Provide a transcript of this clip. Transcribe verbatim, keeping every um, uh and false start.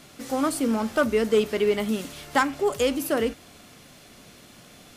कौनसी मंतव्य दे परिबे नहीं। तांको ए विषय